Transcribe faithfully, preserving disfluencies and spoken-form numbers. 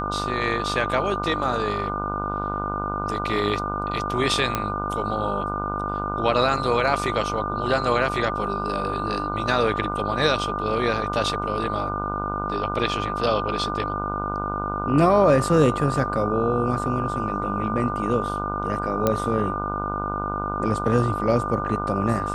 se, se acabó el tema de, de que est- estuviesen como guardando gráficas o acumulando gráficas por el, el minado de criptomonedas, o todavía está ese problema de los precios inflados por ese tema. No, eso de hecho se acabó más o menos en el dos mil veintidós. Ya acabó eso de, de los precios inflados por criptomonedas.